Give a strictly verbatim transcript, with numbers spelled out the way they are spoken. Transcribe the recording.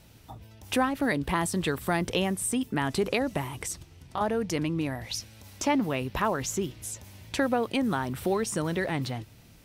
driver and passenger front and seat-mounted airbags, auto-dimming mirrors, ten-way power seats, turbo inline four-cylinder engine,